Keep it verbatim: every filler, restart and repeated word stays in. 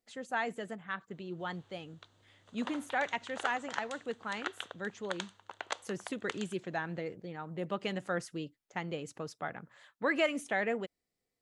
exercise doesn't have to be one thing. You can start exercising. I worked with clients virtually, so it's super easy for them. They, you know, they book in the first week, ten days postpartum. We're getting started with